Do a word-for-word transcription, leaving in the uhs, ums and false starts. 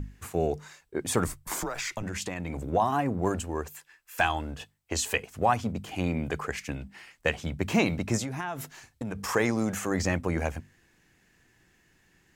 full sort of fresh understanding of why Wordsworth found his faith, why he became the Christian that he became. Because you have, in the prelude, for example, you have